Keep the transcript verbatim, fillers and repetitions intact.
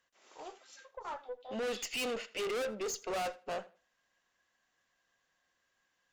мультфильм вперед бесплатно